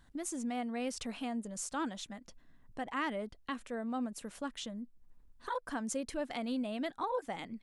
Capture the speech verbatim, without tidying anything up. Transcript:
Missus Mann raised her hands in astonishment, but added, after a moment's reflection, "How comes he to have any name at all, then?